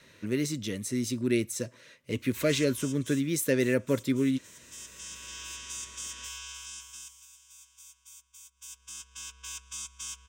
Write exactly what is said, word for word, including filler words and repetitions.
le esigenze di sicurezza. È più facile dal suo punto di vista avere rapporti politici